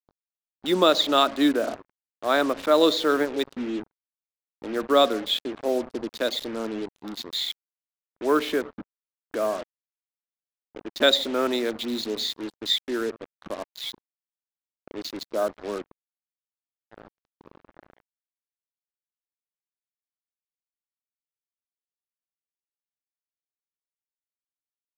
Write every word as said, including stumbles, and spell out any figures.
You must not do that. I am a fellow servant with you and your brothers who hold to the testimony of Jesus. Worship God. For the testimony of Jesus is the Spirit of Christ. This is God's word.